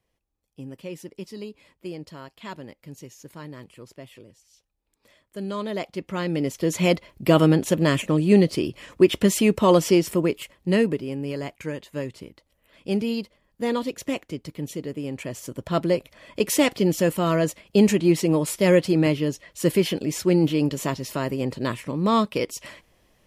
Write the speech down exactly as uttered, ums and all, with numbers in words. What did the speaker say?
In the case of Italy, the entire cabinet consists of financial specialists. The non-elected prime ministers head governments of national unity, which pursue policies for which nobody in the electorate voted. Indeed, they're not expected to consider the interests of the public, except insofar as introducing austerity measures sufficiently swingeing to satisfy the international markets